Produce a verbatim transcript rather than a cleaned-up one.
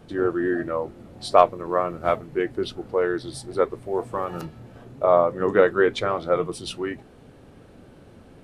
Year every year, you know, stopping the run and having big physical players is, is at the forefront. And, uh, you know, we've got a great challenge ahead of us this week.